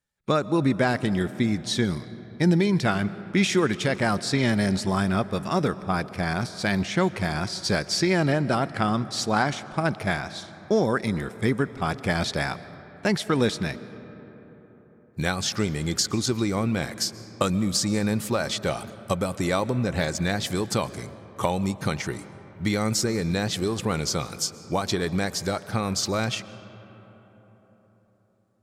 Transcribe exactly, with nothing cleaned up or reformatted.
But we'll be back in your feed soon. In the meantime, be sure to check out C N N's lineup of other podcasts and showcasts at cnn.com slash podcasts or in your favorite podcast app. Thanks for listening. Now streaming exclusively on Max, a new C N N flash doc about the album that has Nashville talking, Call Me Country, Beyonce and Nashville's Renaissance. Watch it at max.com slash